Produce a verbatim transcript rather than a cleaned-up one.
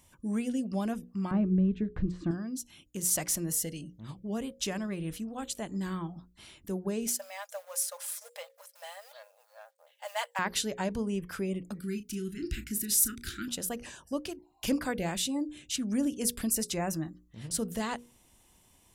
Really, one of my major concerns is Sex and the City. Mm-hmm. What it generated, if you watch that now, the way Samantha was so flippant with men, exactly. and that actually, I believe, created a great deal of impact because they're subconscious. Like, look at Kim Kardashian. She really is Princess Jasmine. Mm-hmm. So that